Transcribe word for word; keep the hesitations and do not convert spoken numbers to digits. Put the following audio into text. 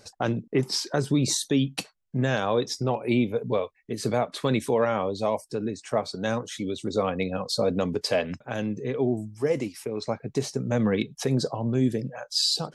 And it's, as we speak now, it's not even, well, it's about twenty-four hours after Liz Truss announced she was resigning outside Number ten. And it already feels like a distant memory. Things are moving at such